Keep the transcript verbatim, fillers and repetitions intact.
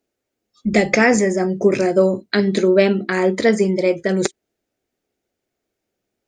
De cases amb corredor en trobem a altres indrets de l'Hospitalet.